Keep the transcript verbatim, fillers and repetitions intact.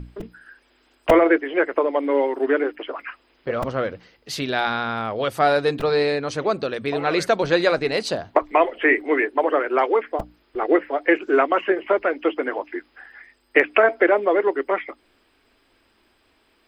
todas las decisiones que está tomando Rubiales esta semana. Pero vamos a ver, si la UEFA dentro de no sé cuánto le pide vamos una lista, pues él ya la tiene hecha. Va, vamos, sí, muy bien. Vamos a ver, la UEFA, la UEFA es la más sensata en todo este negocio. Está esperando a ver lo que pasa.